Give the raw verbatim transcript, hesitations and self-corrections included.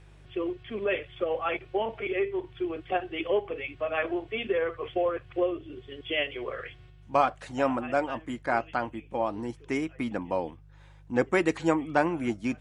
till too late. So I won't be able to attend the opening, but I will be there before it closes in January. បាទខ្ញុំមិនដឹងអំពីការតាំងពិព័រណ៍នេះទេពីដំបូងនៅពេលដែលខ្ញុំដឹងវាយឺត